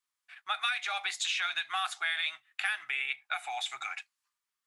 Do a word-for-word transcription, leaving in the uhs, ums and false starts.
My, my job is to show that mask wearing can be a force for good.